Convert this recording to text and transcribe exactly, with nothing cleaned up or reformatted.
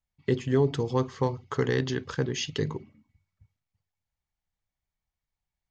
Étudiante au Rockford College près de Chicago.